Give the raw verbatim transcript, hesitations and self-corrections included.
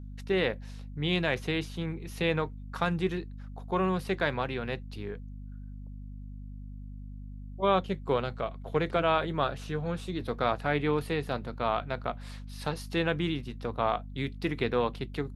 して、見えない精神性の感じる心の世界もあるよねっていう。ここは結構なんか、これから今、資本主義とか大量生産とか、なんかサステナビリティとか言ってるけど、結局